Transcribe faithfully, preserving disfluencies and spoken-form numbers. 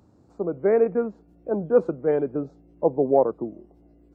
some advantages and disadvantages of the water-cooled.